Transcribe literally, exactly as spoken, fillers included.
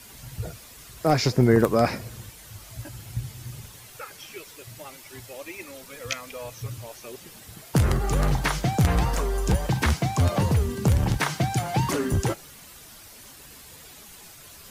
That's just the moon up there. That's just a planetary body in orbit around our, our solar system.